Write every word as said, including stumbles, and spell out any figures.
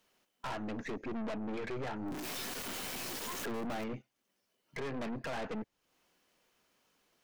อ่านหนังสือพิมพ์วันนี้หรือยังซื้อไหมเรื่องนั้นกลายเป็น